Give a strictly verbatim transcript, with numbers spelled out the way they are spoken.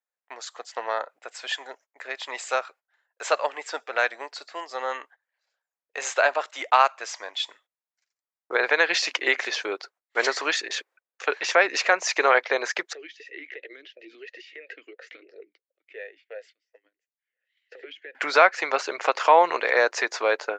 muss kurz nochmal dazwischen ge- grätschen. Ich sag, es hat auch nichts mit Beleidigung zu tun, sondern es ist einfach die Art des Menschen. Wenn, wenn er richtig eklig wird. Wenn er so richtig. Ich, ich weiß, ich kann es nicht genau erklären. Es gibt so richtig eklige Menschen, die so richtig hinterrückselnd sind. Okay, ich weiß, was du meinst. Zum Beispiel, du sagst ihm was im Vertrauen und er erzählt es weiter.